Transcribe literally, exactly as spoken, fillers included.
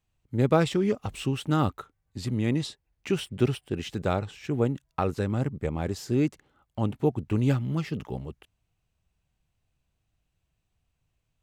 مےٚ باسیوو یہ افسوٗسناک ز میٲنس چُست درست رشتہ دارس چھ وۄنۍ الزایمٲر بٮ۪مارِ سۭتۍ اوٚند پوٚک دنیا مٔشِتھ گوٚمت۔